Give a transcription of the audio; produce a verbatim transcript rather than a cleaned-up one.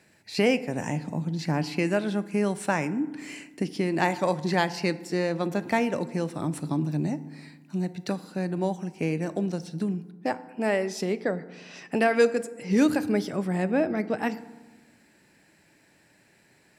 Zeker, de eigen organisatie. Dat is ook heel fijn, dat je een eigen organisatie hebt. Uh, want dan kan je er ook heel veel aan veranderen, hè? Dan heb je toch uh, de mogelijkheden om dat te doen. Ja, nee, zeker. En daar wil ik het heel graag met je over hebben. Maar ik wil eigenlijk